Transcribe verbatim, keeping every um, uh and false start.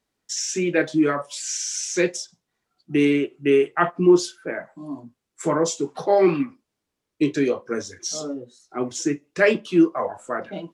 see that you have set the, the atmosphere mm. for us to come into your presence. Oh, yes. I would say, thank you, our Father. Thank